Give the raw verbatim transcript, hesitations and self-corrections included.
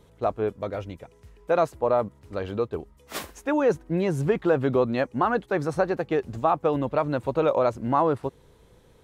klapy bagażnika. Teraz pora zajrzeć do tyłu. Z tyłu jest niezwykle wygodnie. Mamy tutaj w zasadzie takie dwa pełnoprawne fotele oraz mały fotel